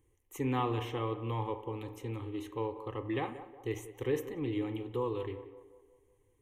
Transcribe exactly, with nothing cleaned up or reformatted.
Ціна лише одного повноцінного військового корабля – десь триста мільйонів доларів.